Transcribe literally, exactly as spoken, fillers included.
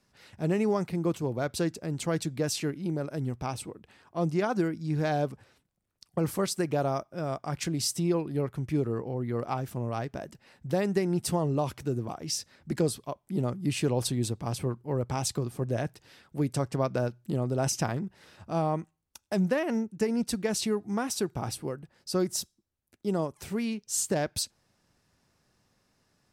And anyone can go to a website and try to guess your email and your password. On the other, you have, well, first they gotta uh, actually steal your computer or your iPhone or iPad. Then they need to unlock the device because, uh, you know, you should also use a password or a passcode for that. We talked about that, you know, the last time. Um, and then they need to guess your master password. So it's, you know, three steps.